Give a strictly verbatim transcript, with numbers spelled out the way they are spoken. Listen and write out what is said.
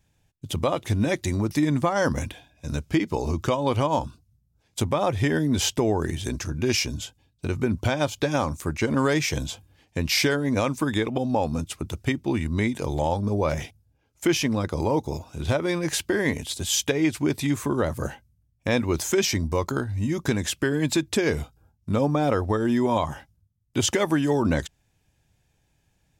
It's about connecting with the environment and the people who call it home. It's about hearing the stories and traditions that have been passed down for generations and sharing unforgettable moments with the people you meet along the way. Fishing like a local is having an experience that stays with you forever. And with Fishing Booker, you can experience it too, no matter where you are. Discover your next